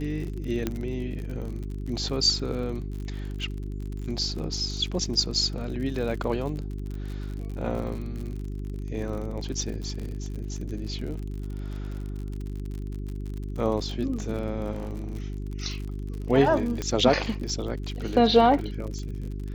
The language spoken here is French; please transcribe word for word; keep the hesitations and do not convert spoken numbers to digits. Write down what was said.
et elle met euh, une sauce, euh, je, une sauce, je pense une sauce à l'huile et à la coriandre. Euh, et euh, ensuite c'est, c'est, c'est, c'est délicieux. Euh, ensuite, euh, oui, ah, les, les Saint-Jacques, les Saint-Jacques, tu peux les, tu peux les faire aussi.